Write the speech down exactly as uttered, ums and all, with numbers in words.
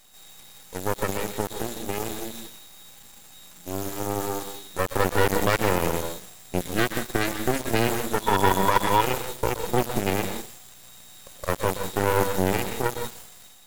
Exatamente seis meses do, da tragédia de Mariana. Em vinte e três, seis meses da tragédia de Mariana, sete meses, aconteceu a audiência